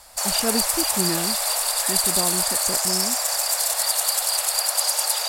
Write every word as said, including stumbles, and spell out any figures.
I shall be sick, you know, Little Darling said thoughtfully.